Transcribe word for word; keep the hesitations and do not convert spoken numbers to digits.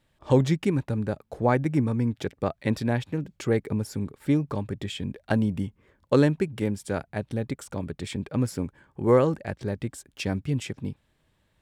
ꯍꯧꯖꯤꯛꯀꯤ ꯃꯇꯝꯗ ꯈ꯭ꯋꯥꯏꯗꯒꯤ ꯃꯃꯤꯡ ꯆꯠꯄ ꯏꯟꯇꯔꯅꯦꯁꯅꯦꯜ ꯇ꯭ꯔꯦꯛ ꯑꯃꯁꯨꯡ ꯐꯤꯜꯗ ꯀꯝꯄꯤꯇꯤꯁꯟ ꯑꯅꯤꯗꯤ ꯑꯣꯂꯤꯝꯄꯤꯛ ꯒꯦꯝꯁꯇ ꯑꯦꯊꯂꯦꯇꯤꯛꯁ ꯀꯝꯄꯤꯇꯤꯁꯟ ꯑꯃꯁꯨꯡ ꯋꯔꯜꯗ ꯑꯦꯊꯂꯦꯇꯤꯛꯁ ꯆꯦꯝꯄꯤꯌꯟꯁꯤꯞꯅꯤ꯫